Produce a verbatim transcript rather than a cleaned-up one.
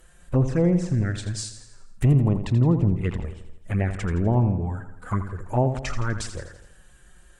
Belisarius and Narses then went to northern Italy, and after a long war, conquered all the tribes there.